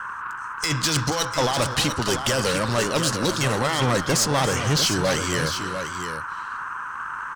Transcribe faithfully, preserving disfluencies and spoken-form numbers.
it just brought a lot of people together. And I'm like, I'm just looking around like, that's a lot of history right here.